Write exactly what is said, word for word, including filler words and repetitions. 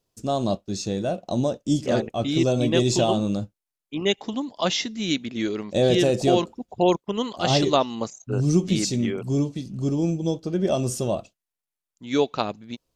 anlattığı şeyler ama ilk Yani ak- bir akıllarına geliş inekulum anını. inekulum aşı diye biliyorum. Evet Fear evet yok. korku korkunun Hayır. aşılanması Grup diye için biliyorum. grup grubun bu noktada bir anısı var. Yok abi